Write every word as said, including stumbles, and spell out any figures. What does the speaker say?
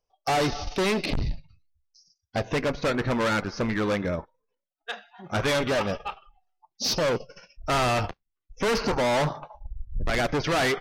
I think, I think I'm starting to come around to some of your lingo. I think I'm getting it. So, uh, first of all, if I got this right,